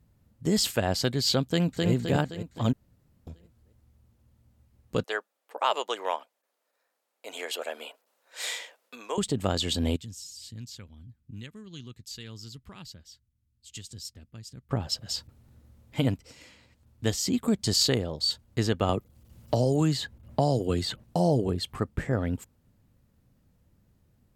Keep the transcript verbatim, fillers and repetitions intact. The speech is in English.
This facet is something they've got on, but they're probably wrong. And here's what I mean. Most advisors and agents and so on never really look at sales as a process. It's just a step-by-step process. And the secret to sales is about always, always, always preparing